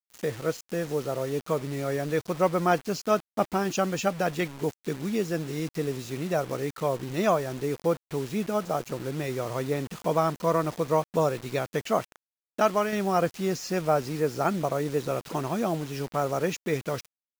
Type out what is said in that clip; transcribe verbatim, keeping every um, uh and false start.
فهرست وزرای کابینه آینده خود را به مجلس داد و پنجشنبه شب در یک گفتگوی زنده تلویزیونی درباره کابینه آینده خود توضیح داد و از جمله معیارهای انتخاب همکاران خود را بار دیگر تکرار کرد. درباره معرفی سه وزیر زن برای وزارتخانه‌های آموزش و پرورش، بهداشت